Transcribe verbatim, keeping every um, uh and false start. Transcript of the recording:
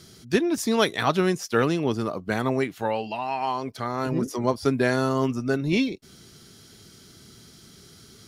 didn't it seem like Aljamain Sterling was in a bantamweight for a long time mm-hmm. with some ups and downs, and then he